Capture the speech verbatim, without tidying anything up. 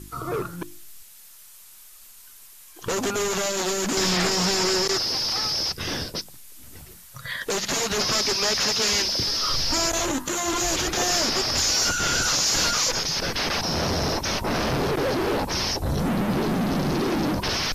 Open it out. Let's kill this fucking Mexican. Oh, go Mexican!